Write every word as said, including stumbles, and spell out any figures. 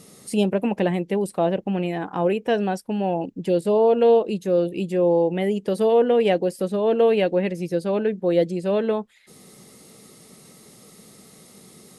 Siempre como que la gente buscaba hacer comunidad. Ahorita es más como yo solo y yo, y yo medito solo y hago esto solo y hago ejercicio solo y voy allí solo.